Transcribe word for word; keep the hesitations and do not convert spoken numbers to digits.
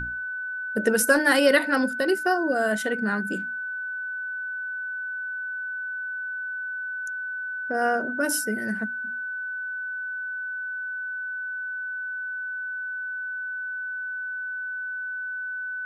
كنت بستنى اي رحلة مختلفة واشارك معاهم فيها. فبس يعني حتى.